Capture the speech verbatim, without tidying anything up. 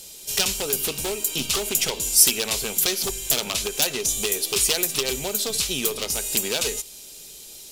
Campo de Fútbol y Coffee Shop. Síguenos en Facebook para más detalles de especiales de almuerzos y otras actividades.